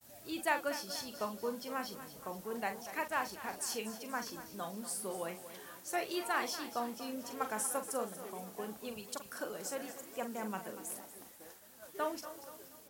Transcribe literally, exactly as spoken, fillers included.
以早阁是四公斤，即马是二公斤，但较早是较轻，即马是浓缩的。所以以早的四公斤，即马甲缩做两公斤，因为足渴的，所以你点点嘛就会使。拢